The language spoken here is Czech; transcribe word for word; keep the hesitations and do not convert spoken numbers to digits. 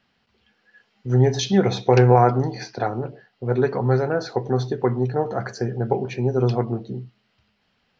Vnitřní rozpory vládních stran vedly k omezené schopnosti podniknout akci nebo učinit rozhodnutí.